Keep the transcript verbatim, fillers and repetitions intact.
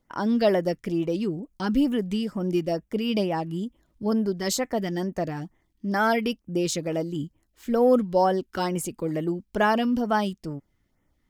ಅಂಗಳದ ಕ್ರೀಡೆಯು ಅಭಿವೃದ್ಧಿ ಹೊಂದಿದ ಕ್ರೀಡೆಯಾಗಿ ಒಂದು ದಶಕದ ನಂತರ ನಾರ್ಡಿಕ್ ದೇಶಗಳಲ್ಲಿ ಫ್ಲೋರ್‌ಬಾಲ್ ಕಾಣಿಸಿಕೊಳ್ಳಲು ಪ್ರಾರಂಭವಾಯಿತು.